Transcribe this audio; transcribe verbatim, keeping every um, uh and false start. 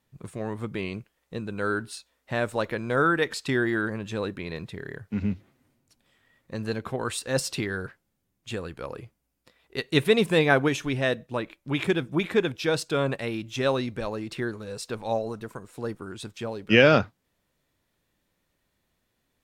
the form of a bean, and the nerds have like a nerd exterior and a jelly bean interior. Mm-hmm. And then, of course, S tier, Jelly Belly. If anything, I wish we had like we could have we could have just done a Jelly Belly tier list of all the different flavors of Jelly Belly. Yeah.